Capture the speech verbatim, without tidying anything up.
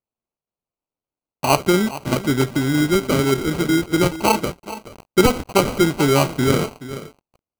After, after the, the, the, the, the, the, the, the, the, the, the, the, the, the, the, the,